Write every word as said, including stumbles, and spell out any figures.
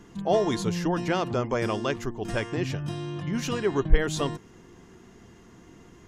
Always a short job done by an electrical technician, usually to repair something